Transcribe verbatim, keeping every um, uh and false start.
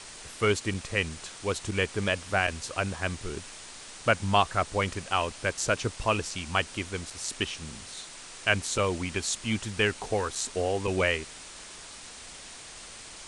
The first intent was to let them advance unhampered, but Maka pointed out that such a policy might give them suspicions, and so we disputed their course all the way.